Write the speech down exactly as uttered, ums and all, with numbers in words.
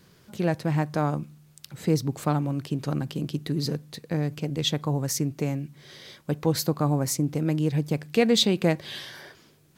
illetve hát a Facebook falamon kint vannak ilyen kitűzött kérdések, ahova szintén, vagy posztok, ahova szintén megírhatják a kérdéseiket.